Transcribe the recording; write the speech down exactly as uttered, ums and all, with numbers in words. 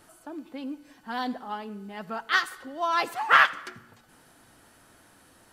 something, and I never asked why. Ha!